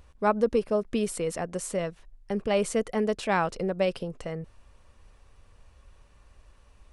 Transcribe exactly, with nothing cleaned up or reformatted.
Rub the pickled pieces at the sieve and place it and the trout in a baking tin.